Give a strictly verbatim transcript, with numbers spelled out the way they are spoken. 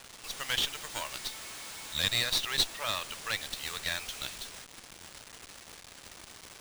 with permission to perform it. Lady Esther is proud to bring it to you again tonight.